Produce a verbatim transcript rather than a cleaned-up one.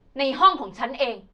ในห้องของฉันเอง